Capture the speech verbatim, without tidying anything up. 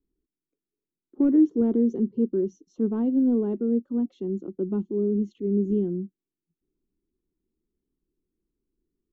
Porter's letters and papers survive in the library collections of the Buffalo History Museum.